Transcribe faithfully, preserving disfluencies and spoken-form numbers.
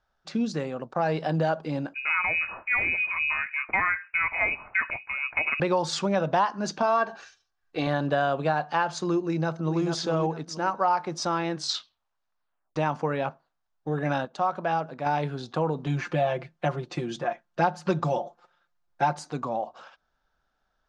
Tuesday, it'll probably end up in big old swing of the bat in this pod. And uh, we got absolutely nothing to lose, nothing so nothing it's not rocket science. Down for you. We're going to talk about a guy who's a total douchebag every Tuesday. That's the goal. That's the goal.